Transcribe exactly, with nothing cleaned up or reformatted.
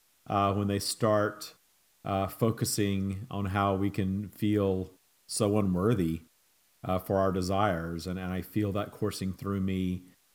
uh, when they start uh, focusing on how we can feel so unworthy uh, for our desires. And, and I feel that coursing through me